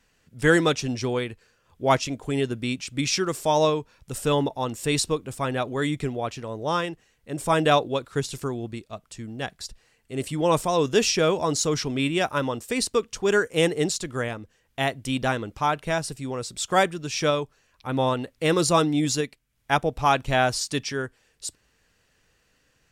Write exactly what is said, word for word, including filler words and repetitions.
Very much enjoyed watching Queen of the Beach. Be sure to follow the film on Facebook to find out where you can watch it online and find out what Christopher will be up to next. And if you want to follow this show on social media, I'm on Facebook, Twitter, and Instagram at D Diamond Podcast. If you want to subscribe to the show, I'm on Amazon Music, Apple Podcasts, Stitcher.